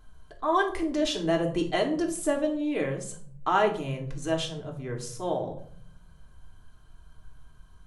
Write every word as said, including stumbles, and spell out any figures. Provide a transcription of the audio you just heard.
on condition that at the end of seven years, I gain possession of your soul.